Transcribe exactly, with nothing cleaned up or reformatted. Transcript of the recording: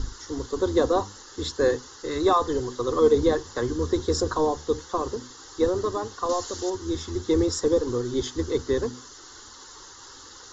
yumurtadır ya da işte e, yağlı yumurtadır. Öyle yer, yani yumurtayı kesin kahvaltıda tutardım. Yanında ben kahvaltıda bol yeşillik yemeyi severim, böyle yeşillik eklerim.